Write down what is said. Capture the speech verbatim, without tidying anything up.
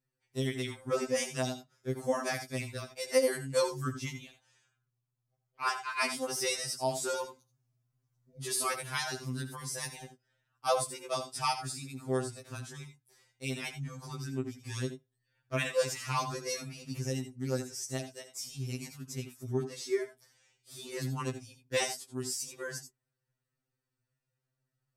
They they really banged up. Their quarterback's banged up, and they are no Virginia. I I just want to say this also, just so I can highlight Clemson for a second. I was thinking about the top receiving corps in the country, and I knew Clemson would be good, but I didn't realize how good they would be because I didn't realize the step that T. Higgins would take forward this year. He is one of the best receivers